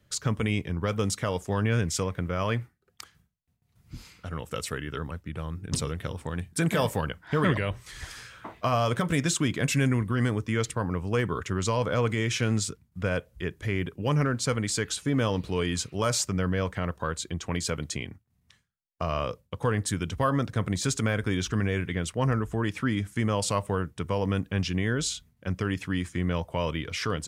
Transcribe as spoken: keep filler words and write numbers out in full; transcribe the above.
company in Redlands, California, in Silicon Valley. I don't know if that's right either. It might be down in Southern California. It's in California. Here we, Here go. we go. Uh, the company this week entered into an agreement with the U S Department of Labor to resolve allegations that it paid one hundred seventy-six female employees less than their male counterparts in twenty seventeen. Uh, according to the department, the company systematically discriminated against one hundred forty-three female software development engineers and thirty-three female quality assurance